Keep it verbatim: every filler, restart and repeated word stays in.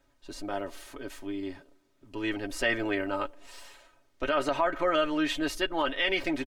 It's just a matter of if we believe in him savingly or not. But I was a hardcore evolutionist, didn't want anything to